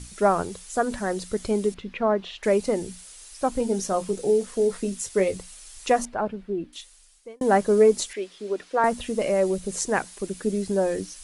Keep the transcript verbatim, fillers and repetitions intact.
drowned, sometimes pretended to charge straight in, stopping himself with all four feet spread, just out of reach. Then, like a red streak, he would fly through the air with a snap for the kudu's nose.